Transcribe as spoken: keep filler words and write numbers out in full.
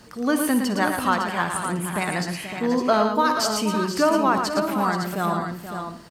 Listen to that podcast in Spanish. Uh, watch T V. Go watch a foreign film.